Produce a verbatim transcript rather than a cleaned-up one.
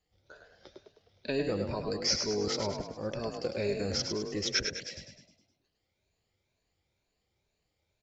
Avon Public Schools are part of the Avon School District.